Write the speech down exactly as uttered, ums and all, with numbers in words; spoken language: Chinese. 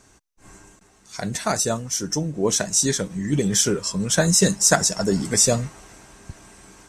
韩岔乡是中国陕西省榆林市衡山县下辖的一个乡。